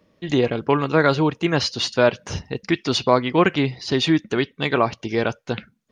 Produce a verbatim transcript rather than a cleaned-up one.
Pildi järel polnud väga suurt imestust väärt, et kütusepaagi korgi sai süütevõtmega lahti keerata.